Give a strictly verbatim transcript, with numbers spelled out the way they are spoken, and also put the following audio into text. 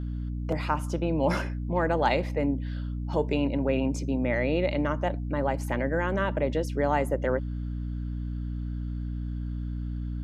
there has to be more, more to life than hoping and waiting to be married. And not that my life centered around that, but I just realized that there was